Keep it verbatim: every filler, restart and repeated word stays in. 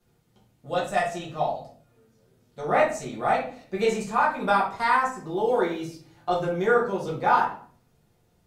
What's that sea called? The Red Sea, right? Because he's talking about past glories of the miracles of God.